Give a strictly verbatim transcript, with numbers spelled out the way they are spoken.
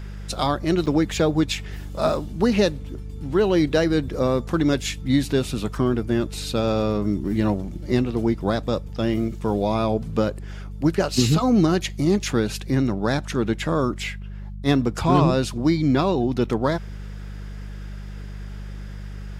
It's our end of the week show, which uh, we had really, David, uh, pretty much used this as a current events, um, you know, end of the week wrap up thing for a while. But we've got mm-hmm. so much interest in the rapture of the church, and because mm-hmm. we know that the rapture